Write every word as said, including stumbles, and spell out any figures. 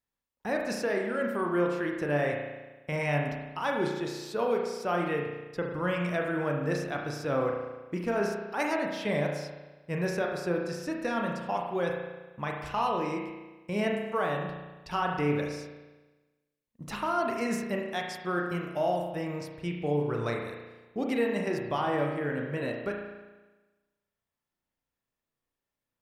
I have to say, you're in for a real treat today, and I was just so excited to bring everyone this episode because I had a chance in this episode to sit down and talk with my colleague and friend, Todd Davis. Todd is an expert in all things people related. We'll get into his bio here in a minute, but